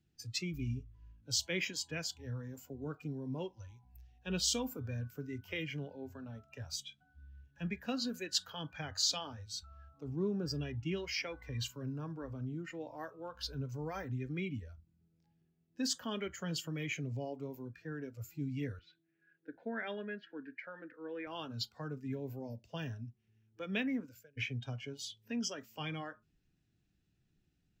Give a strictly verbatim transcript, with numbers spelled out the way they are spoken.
a T V, a spacious desk area for working remotely, and a sofa bed for the occasional overnight guest. And because of its compact size, the room is an ideal showcase for a number of unusual artworks and a variety of media. This condo transformation evolved over a period of a few years. The core elements were determined early on as part of the overall plan, but many of the finishing touches, things like fine art,